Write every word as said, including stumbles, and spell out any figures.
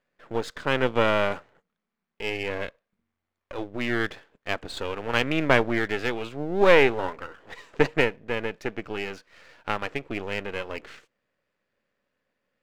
was kind of a a a weird episode. And what I mean by weird is it was way longer than it than it typically is. Um, I think we landed at like